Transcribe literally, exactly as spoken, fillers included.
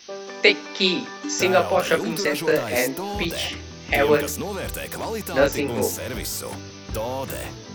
TechKey, Singapore Shopping Center and Beach Haven Nursing Home.